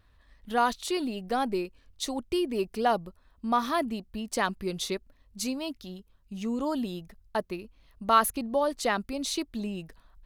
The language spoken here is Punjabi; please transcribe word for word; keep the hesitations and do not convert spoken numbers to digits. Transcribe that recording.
ਰਾਸ਼ਟਰੀ ਲੀਗਾਂ ਦੇ ਚੋਟੀ ਦੇ ਕਲੱਬ ਮਹਾਂਦੀਪੀ ਚੈਂਪੀਅਨਸ਼ਿਪ ਜਿਵੇਂ ਕਿ ਯੂਰੋ ਲੀਗ ਅਤੇ ਬਾਸਕਟਬਾਲ ਚੈਂਪੀਅਨਸ਼ਿਪ ਲੀਗ